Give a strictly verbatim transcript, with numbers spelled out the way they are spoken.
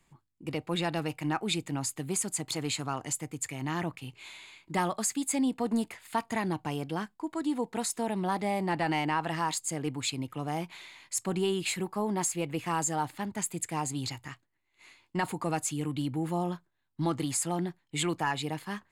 kde požadavek na užitnost vysoce převyšoval estetické nároky, dal osvícený podnik Fatra na Pajedla ku podivu prostor mladé nadané návrhářce Libuši Niklové, spod jejíchž rukou na svět vycházela fantastická zvířata. Nafukovací rudý bůvol, modrý slon, žlutá žirafa,